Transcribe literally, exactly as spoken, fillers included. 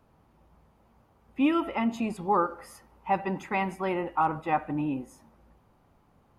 Few of Enchi's works have been translated out of Japanese.